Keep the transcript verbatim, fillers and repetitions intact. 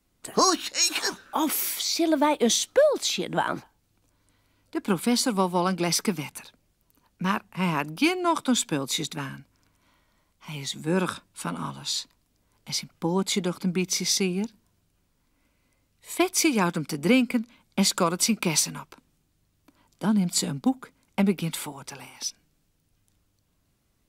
Oh, zeker. Of zullen wij een spultje doen? De professor wil wel een glaasje water. Maar hij had geen nog een spultjes doen. Hij is wurg van alles. En zijn pootje docht een beetje zeer. Vetje jouwt hem te drinken en scorret zijn kessen op. Dan neemt ze een boek en begint voor te lezen.